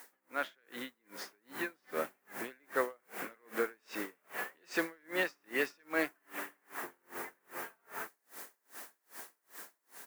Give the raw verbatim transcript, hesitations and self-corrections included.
наше единство, единство великого народа России. Если мы вместе, если мы